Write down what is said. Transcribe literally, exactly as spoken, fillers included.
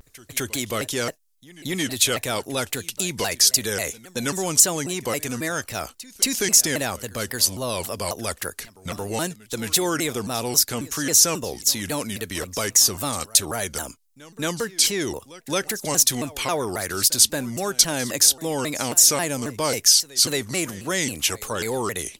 Electric E-Bike yet? You need to check out Electric E-Bikes today, the number one selling e-bike in America. Two things stand out that bikers love about Electric. Number one, the majority of their models come pre-assembled, so you don't need to be a bike savant to ride them. Number two, Electric wants to empower riders to spend more time exploring outside on their bikes, so they've made range a priority.